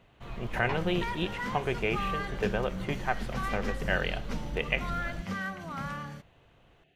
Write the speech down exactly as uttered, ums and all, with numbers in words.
Internally, each congregation developed two types of service area, the ex